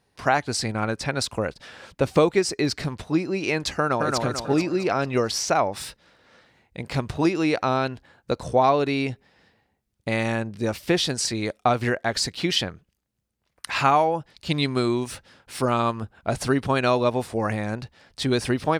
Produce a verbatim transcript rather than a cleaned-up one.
practicing on a tennis court. The focus is completely internal. It's completely on yourself and completely on the quality and the efficiency of your execution. How can you move from a three point oh level forehand to a three point